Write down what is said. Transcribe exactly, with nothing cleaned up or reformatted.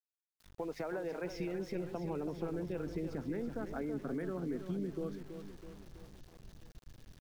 Cuando se habla de residencia no estamos hablando solamente de residencias médicas, hay enfermeros, químicos,